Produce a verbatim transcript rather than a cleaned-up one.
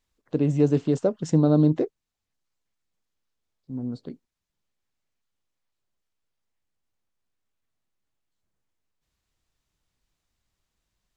tres días de fiesta aproximadamente. Si mal no estoy.